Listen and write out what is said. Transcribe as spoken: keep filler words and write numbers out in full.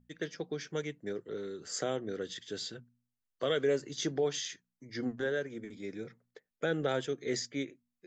Fikir çok hoşuma gitmiyor, e, sarmıyor açıkçası. Bana biraz içi boş cümleler gibi geliyor. Ben daha çok eski